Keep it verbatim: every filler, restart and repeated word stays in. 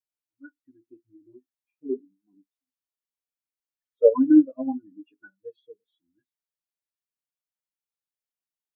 That's going to give me a nice clean mountain. So I know that I want an image about this sort of size.